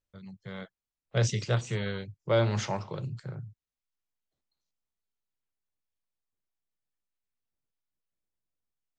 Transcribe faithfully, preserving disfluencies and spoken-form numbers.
Donc, euh, ouais, c'est clair que, ouais, on change, quoi. Donc, euh,